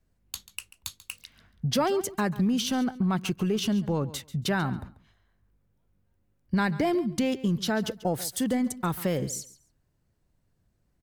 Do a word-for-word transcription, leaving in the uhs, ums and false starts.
Joint Admission Matriculation Board (JAMB) na dem dey in charge of student affairs.